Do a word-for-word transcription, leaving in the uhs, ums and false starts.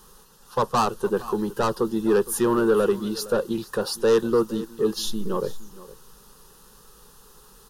Fa parte del comitato di direzione della rivista Il Castello di Elsinore.